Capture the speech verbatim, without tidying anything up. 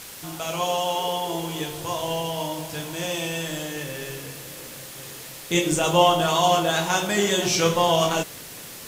برای فاطمه. این زبان حال همه شما